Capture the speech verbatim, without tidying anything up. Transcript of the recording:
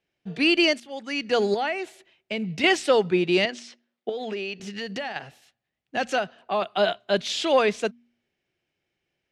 Obedience will lead to life, and disobedience will lead to death. That's a, a, a choice that